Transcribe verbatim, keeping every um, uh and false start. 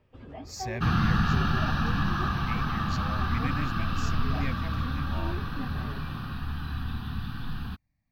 seven years old, eight years old. I mean, it has been significantly long.